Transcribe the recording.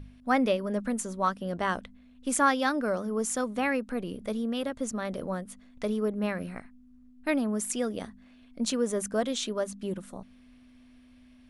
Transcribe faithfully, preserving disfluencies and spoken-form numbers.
One day when the prince was walking about, he saw a young girl who was so very pretty that he made up his mind at once that he would marry her. Her name was Celia, and she was as good as she was beautiful.